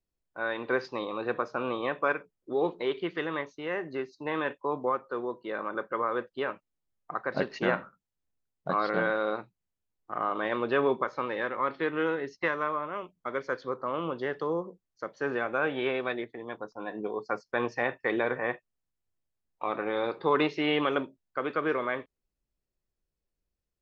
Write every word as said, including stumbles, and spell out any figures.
Interest नहीं है, मुझे पसंद नहीं है। पर वो एक ही फिल्म ऐसी है जिसने मेरे को बहुत वो किया, मतलब प्रभावित किया, आकर्षित अच्छा। किया। और अच्छा। अ, हाँ, मैं मुझे वो पसंद है यार। और फिर इसके अलावा ना, अगर सच बताऊं, मुझे तो सबसे ज्यादा ये वाली फिल्में पसंद है जो सस्पेंस है, थ्रिलर है, और थोड़ी सी मतलब कभी कभी रोमांटिक